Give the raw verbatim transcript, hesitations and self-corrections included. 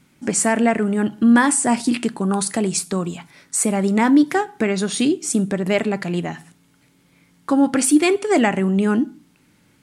Empezar la reunión más ágil que conozca la historia. Será dinámica, pero eso sí, sin perder la calidad. Como presidente de la reunión,